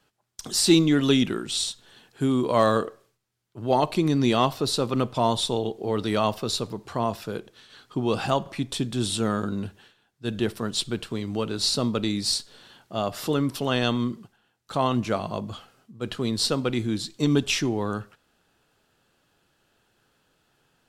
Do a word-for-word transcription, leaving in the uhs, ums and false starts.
senior leaders who are walking in the office of an apostle or the office of a prophet who will help you to discern the difference between what is somebody's uh, flim-flam con job, between somebody who's immature